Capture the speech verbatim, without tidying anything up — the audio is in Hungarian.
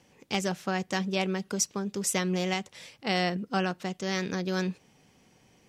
ez a fajta gyermekközpontú szemlélet alapvetően nagyon